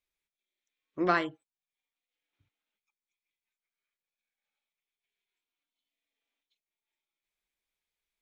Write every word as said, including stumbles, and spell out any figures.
Vai.